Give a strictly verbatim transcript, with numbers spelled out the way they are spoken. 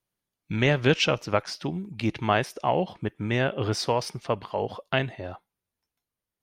Mehr Wirtschaftswachstum geht meist auch mit mehr Ressourcenverbrauch einher.